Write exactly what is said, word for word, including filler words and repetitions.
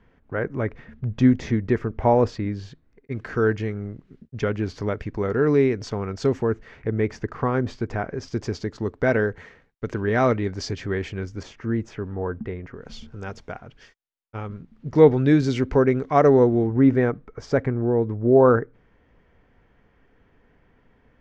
right? Like due to different policies encouraging judges to let people out early and so on and so forth, it makes the crime stati- statistics look better. But the reality of the situation is the streets are more dangerous, and that's bad. Um, Global News is reporting Ottawa will revamp a Second World War